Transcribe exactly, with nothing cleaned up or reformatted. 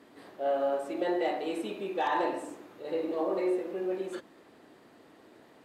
uh, cement and A C P panels. Uh, nowadays everybody is